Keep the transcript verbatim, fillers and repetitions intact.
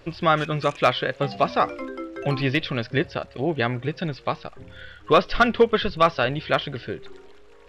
uns mal mit unserer Flasche etwas Wasser. Und ihr seht schon, es glitzert. Oh, wir haben glitzerndes Wasser. Du hast handtopisches Wasser in die Flasche gefüllt.